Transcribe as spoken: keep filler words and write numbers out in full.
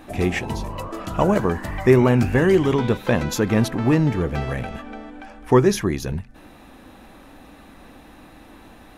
applications. However, they lend very little defense against wind-driven rain. For this reason,